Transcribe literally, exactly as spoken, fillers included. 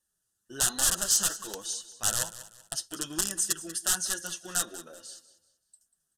La mort de Cercós, però, es produí en circumstàncies desconegudes.